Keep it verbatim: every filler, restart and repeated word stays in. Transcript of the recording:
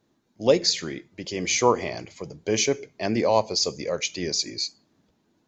Lake Street became shorthand for the bishop and the office of the archdiocese.